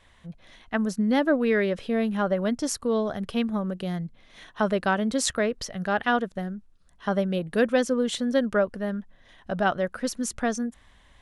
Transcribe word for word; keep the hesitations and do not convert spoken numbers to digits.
and was never weary of hearing how they went to school and came home again, how they got into scrapes and got out of them, how they made good resolutions and broke them, about their Christmas presents,